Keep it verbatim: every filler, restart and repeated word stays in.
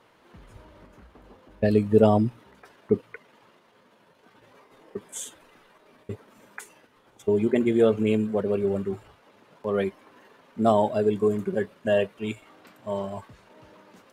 Telegram tut, tuts. Okay. So you can give your name whatever you want to. All right. Now I will go into that directory. Uh,